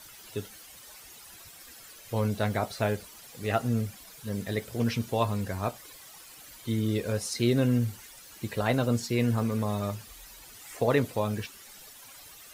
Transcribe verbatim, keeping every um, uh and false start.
Und dann gab es halt, wir hatten einen elektronischen Vorhang gehabt. Die äh, Szenen, die kleineren Szenen haben immer vor dem Vorhang